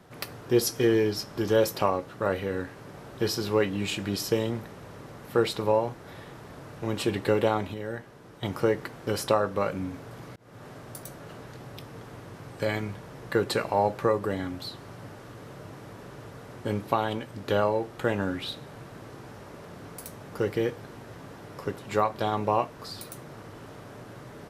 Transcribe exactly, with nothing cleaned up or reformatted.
This is the desktop right here. This is what you should be seeing. First of all, I want you to go down here and click the Start button. Then go to All Programs. Then find Dell Printers. Click it. Click the drop down box.